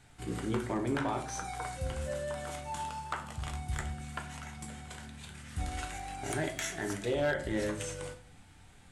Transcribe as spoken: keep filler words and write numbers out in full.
Continue forming the box. Alright, and there is